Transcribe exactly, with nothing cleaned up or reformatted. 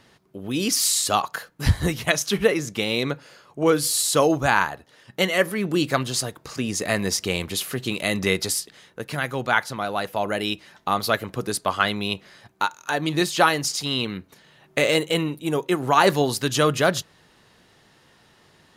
we suck. Yesterday's game was so bad. And every week I'm just like, please end this game. Just freaking end it. Just, like, can I go back to my life already um, so I can put this behind me? I, I mean, this Giants team, and, and, you know, it rivals the Joe Judge